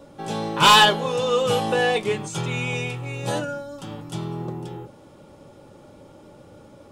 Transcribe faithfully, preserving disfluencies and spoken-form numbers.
I would beg and steal